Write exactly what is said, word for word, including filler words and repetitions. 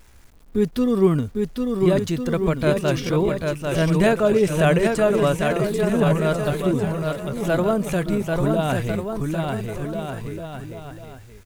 पितृऋण पितृऋण या चित्रपटाचा शो संध्याकाळी साडेचार वाजता होणार असून सर्वांसाठी खुला आहे खुला आहे खुला आहे.